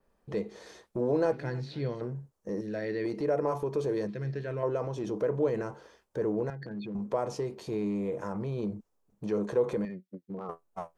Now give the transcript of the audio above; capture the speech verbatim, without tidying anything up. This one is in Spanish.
Hubo una canción, eh, la de Debí tirar más fotos, evidentemente ya lo hablamos y súper buena, pero hubo una canción, parce, que a mí, yo creo que me